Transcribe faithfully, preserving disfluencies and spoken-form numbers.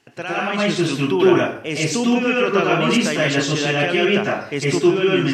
Trama y su estructura, estúpido el protagonista y la sociedad que habita, estúpido el